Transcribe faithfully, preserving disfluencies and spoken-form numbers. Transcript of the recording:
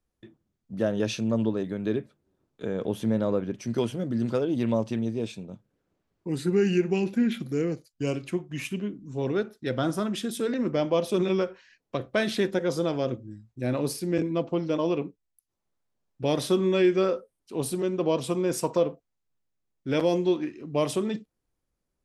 yani yaşından dolayı gönderip e, Osimhen'i alabilir. Çünkü Osimhen bildiğim kadarıyla yirmi altı yirmi yedi yaşında. Osimhen yirmi altı yaşında, evet. Yani çok güçlü bir forvet. Ya ben sana bir şey söyleyeyim mi? Ben Barcelona'yla bak ben şey takasına varım. Yani Osimhen'i Napoli'den alırım. Barcelona'yı da Osimhen'i de Barcelona'ya satarım. Lewandowski Barcelona'yı